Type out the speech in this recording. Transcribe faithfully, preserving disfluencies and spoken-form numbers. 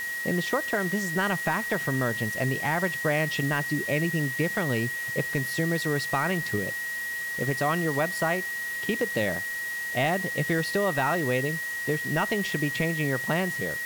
In the short term, this is not a factor for merchants, and the average brand should not do anything differently if consumers are responding to it. If it's on your website, keep it there. And if you're still evaluating, there's nothing should be changing your plans here.